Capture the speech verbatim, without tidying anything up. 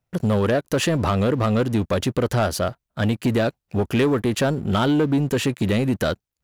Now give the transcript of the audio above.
न्हवऱ्याक तशें भांगर भांगर दिवपाची प्रथा आसा आनी कित्याक, व्हंकले वटेच्यान नाल्ल बीन तशें कितेंय दितात.